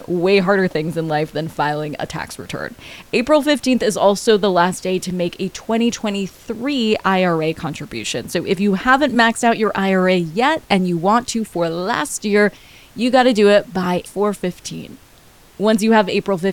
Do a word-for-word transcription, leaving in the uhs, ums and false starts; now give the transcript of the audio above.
way harder things in life than filing a tax return. April fifteenth is also the last day to make a twenty twenty-three I R A contribution. So if you haven't maxed out your I R A yet and you want to for last year, you got to do it by four fifteen. Once you have April fifteenth